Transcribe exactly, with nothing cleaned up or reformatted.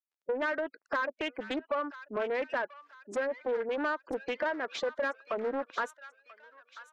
नाडूत कार्तिक दीपम मनयतात जंय पौर्णिमा कृतिका नक्षत्राक अनुरूप आसता।